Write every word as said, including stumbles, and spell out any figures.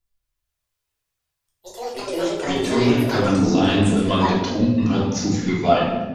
Wie tödlich kann es sein, wenn man getrunken hat zu viel Wein?